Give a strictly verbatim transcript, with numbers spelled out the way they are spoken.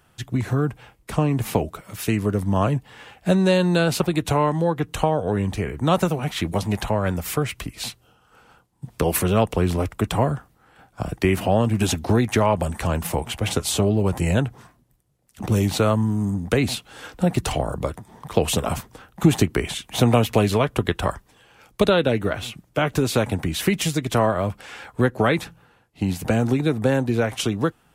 We heard Kind Folk, a favorite of mine, and then uh, something guitar, more guitar-orientated. Not that there actually wasn't guitar in the first piece. Bill Frisell plays electric guitar. Uh, Dave Holland, who does a great job on Kind Folk, especially that solo at the end, plays um, bass. Not guitar, but close enough. Acoustic bass. Sometimes plays electric guitar. But I digress. Back to the second piece. Features the guitar of Rick Wright. He's the band leader. The band is actually Rick